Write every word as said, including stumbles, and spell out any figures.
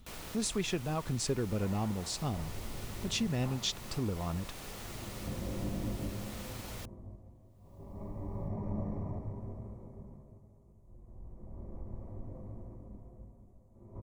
This we should now consider but a nominal sum, but she managed to live on it.